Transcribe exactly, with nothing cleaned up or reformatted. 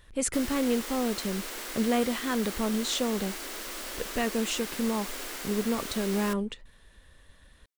His companion followed him and laid a hand upon his shoulder, but Bego shook him off and would not turn round.